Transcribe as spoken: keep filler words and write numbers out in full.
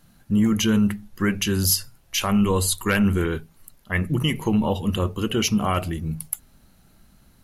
Nugent Brydges Chandos Grenville, ein Unikum auch unter britischen Adligen.